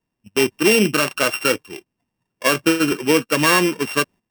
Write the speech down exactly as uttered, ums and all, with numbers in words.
बेहतरीन ब्रॉडकास्टर थे और फिर वो तमाम उस वक्त